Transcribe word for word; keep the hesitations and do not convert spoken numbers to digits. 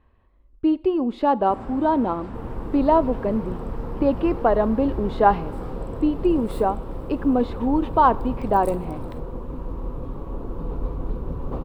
PT Usha ਦਾ ਪੂਰਾ ਨਾਮ ਪਿਲਾਵੁਕੰਦੀ ਟੇਕੇ ਪਰੰਬਿਲ ਊਸ਼ਾ ਹੈ। ਪੀਟੀ ਊਸ਼ਾ ਇੱਕ ਮਸ਼ਹੂਰ ਭਾਰਤੀ ਖਿਡਾਰਨ ਹੈ।